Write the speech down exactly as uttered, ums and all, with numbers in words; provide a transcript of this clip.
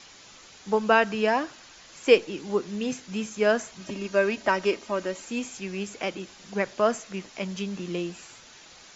Bombardier said it would miss this year's delivery target for the C Series as it grapples with engine delays.